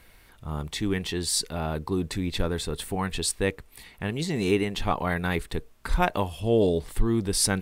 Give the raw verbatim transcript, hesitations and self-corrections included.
um, two inches uh, glued to each other, so it's four inches thick. And I'm using the eight inch hot wire knife to cut a hole through the center